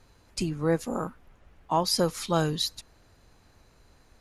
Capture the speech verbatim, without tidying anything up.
The River also flows